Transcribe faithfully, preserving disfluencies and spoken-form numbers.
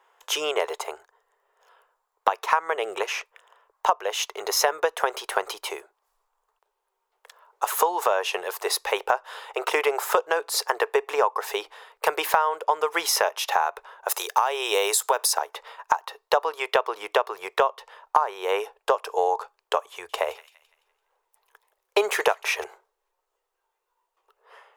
Gene Editing by Cameron English, published in December twenty twenty-two. A full version of this paper, including footnotes and a bibliography, can be found on the Research tab of the I E A's website at w w w dot i e a dot org dot u k. Introduction.